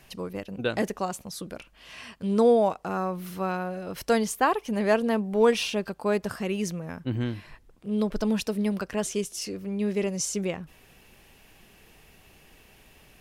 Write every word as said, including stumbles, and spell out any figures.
тебя уверен. Да. Это классно, супер. Но э, в, в Тони Старке, наверное, больше какой-то харизмы. Угу. Ну, потому что в нем как раз есть неуверенность в себе.